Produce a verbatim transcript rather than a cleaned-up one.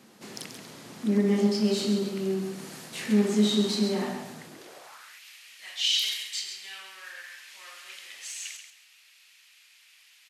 In your meditation, do you transition to that, that shift to knower or witness?